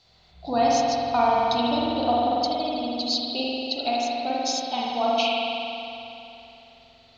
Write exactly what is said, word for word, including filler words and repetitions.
Guests are given the opportunity to speak to experts and watch.